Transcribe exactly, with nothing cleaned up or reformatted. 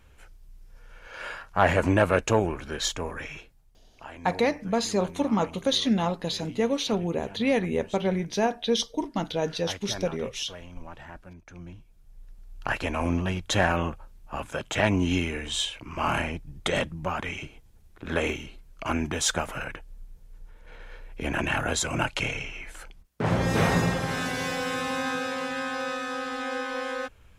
I have never told this story. Aquest va ser el format professional que Santiago Segura triaria per realitzar tres curtmetratges posteriors. I can only tell of the ten years my dead body lay undiscovered in an Arizona cave.